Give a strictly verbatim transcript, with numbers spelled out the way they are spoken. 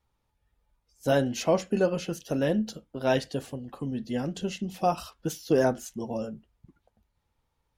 Sein schauspielerisches Talent reichte von komödiantischen Fach- bis zu ernsten Rollen.